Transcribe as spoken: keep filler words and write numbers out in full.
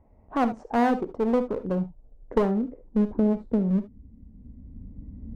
Hans eyed it deliberately, drank, and passed on.